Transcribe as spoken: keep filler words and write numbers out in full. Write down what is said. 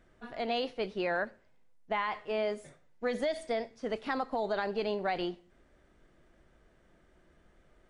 an aphid here that is resistant to the chemical that I'm getting ready